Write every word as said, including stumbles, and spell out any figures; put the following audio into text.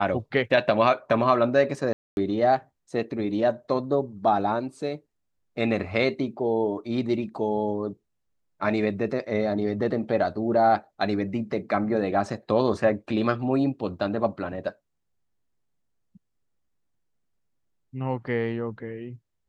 Claro. ¿Por O qué? sea, estamos, a- estamos hablando de que se destruiría, se destruiría todo balance energético, hídrico, a nivel de, te- eh, a nivel de temperatura, a nivel de intercambio de gases, todo. O sea, el clima es muy importante para el planeta. Ok, ok.